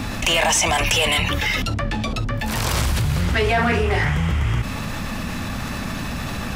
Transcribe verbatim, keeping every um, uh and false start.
Tierra se mantienen. Me llamo Elina.